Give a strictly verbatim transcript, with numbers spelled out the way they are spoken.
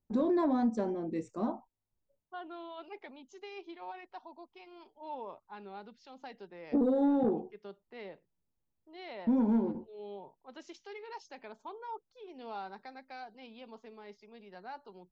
どんなワンちゃんなんですか？あの、なんか道で拾われた保護犬を、あの、アドプションサイトおで、あの、見つおー、け取って、うで、あんうん。の、私一人暮らしだから、そんな大きいのはなかなかね、家も狭いし無理だなと思っ